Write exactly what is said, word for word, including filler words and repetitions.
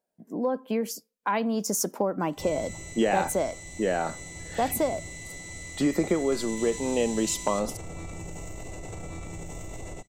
look, you're, I need to support my kid. Yeah. That's it. Yeah. That's it. Do you think it was written in response